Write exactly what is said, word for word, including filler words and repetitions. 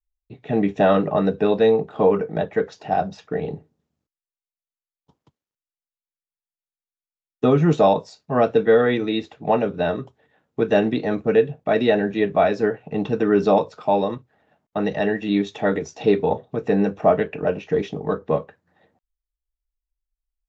can be found on the Building Code Metrics tab screen. Those results, or at the very least one of them, would then be inputted by the Energy Advisor into the results column on the Energy Use Targets table within the Project Registration Workbook.